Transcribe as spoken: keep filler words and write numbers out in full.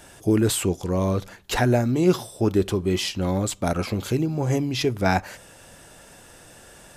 قول سقراط کلمه خودتو بشناس براشون خیلی مهم میشه و